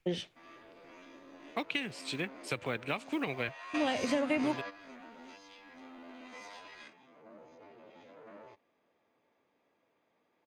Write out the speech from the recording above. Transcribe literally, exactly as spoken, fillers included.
Ok, stylé. Ça pourrait être grave cool en vrai. Ouais, j'aimerais beaucoup.